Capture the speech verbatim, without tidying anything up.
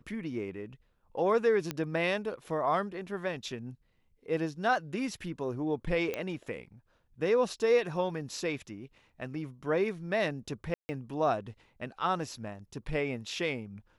repudiated, or there is a demand for armed intervention, it is not these people who will pay anything. They will stay at home in safety and leave brave men to pay in blood and honest men to pay in shame